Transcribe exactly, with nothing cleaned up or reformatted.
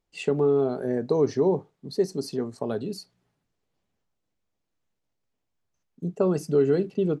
que chama é, Dojo. Não sei se você já ouviu falar disso. Então, esse dojo é incrível.